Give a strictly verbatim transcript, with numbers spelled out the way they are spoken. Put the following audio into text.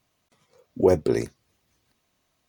Webley.